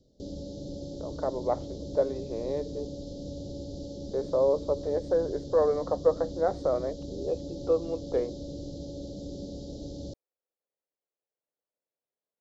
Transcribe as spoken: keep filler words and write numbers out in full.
É um cabo bastante inteligente. Você só, só tem essa, esse problema com a procrastinação, né? Que acho que todo mundo tem.